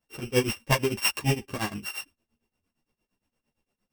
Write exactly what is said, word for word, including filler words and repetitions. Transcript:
for those public school crimes.